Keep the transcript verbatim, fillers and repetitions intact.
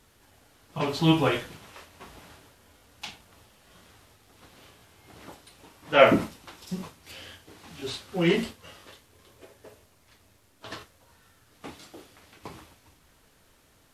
Oh, it's Loop Lake. There. Just wait.